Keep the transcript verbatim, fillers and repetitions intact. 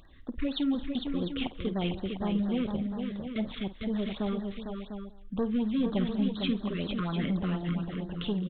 The person was equally captivated by Merida and said to herself, "Though we live in such two great honor and violence as the king,